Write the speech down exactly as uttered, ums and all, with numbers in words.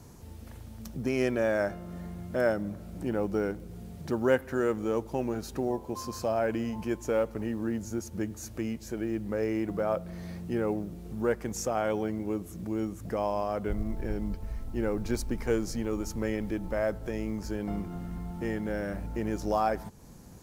Then, uh, um, you know, the director of the Oklahoma Historical Society gets up and he reads this big speech that he had made about, you know, reconciling with with God, and and you know, just because, you know, this man did bad things in in uh, in his life,